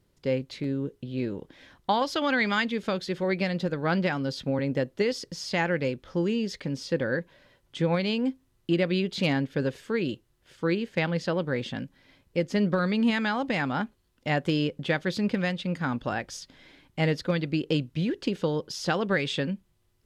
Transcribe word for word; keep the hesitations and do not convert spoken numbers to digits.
Day to you. Also want to remind you folks, before we get into the rundown this morning, that this Saturday, please consider joining E W T N for the free, free family celebration. It's in Birmingham, Alabama, at the Jefferson Convention Complex, and it's going to be a beautiful celebration